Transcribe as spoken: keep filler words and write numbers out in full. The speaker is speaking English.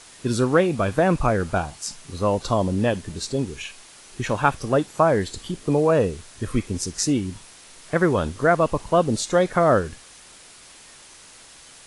It is arrayed by vampire bats, was all Tom and Ned could distinguish. We shall have to light fires to keep them away, if we can succeed. Everyone, grab up a club and strike hard!